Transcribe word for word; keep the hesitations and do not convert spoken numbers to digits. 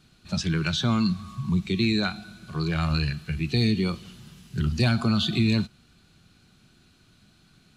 Esta celebración muy querida, rodeado del presbiterio, de los diáconos y del